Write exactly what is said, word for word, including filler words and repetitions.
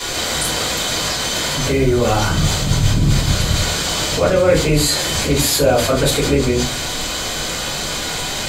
There you are. Whatever it is, it's uh, fantastically built.